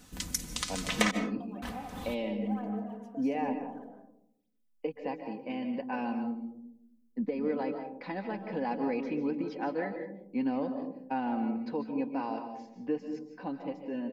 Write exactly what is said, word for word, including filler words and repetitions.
on T V. And yeah, exactly. And um, they were like kind of like collaborating with each other, you know, um, talking about this contestant